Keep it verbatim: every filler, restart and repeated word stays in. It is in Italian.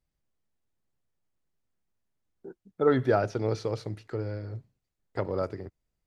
Però mi piace, non lo so, son piccole cavolate che